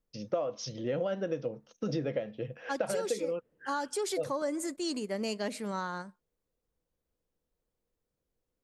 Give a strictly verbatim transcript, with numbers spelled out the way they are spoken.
几道几连弯的那种刺激的感觉。啊，就是啊，就是头文字 D 里的那个是吗？